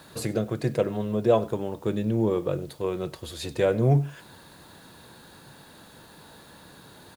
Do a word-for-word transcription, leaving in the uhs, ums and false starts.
C'est que d'un côté, tu as le monde moderne comme on le connaît nous, euh, bah, notre, notre société à nous.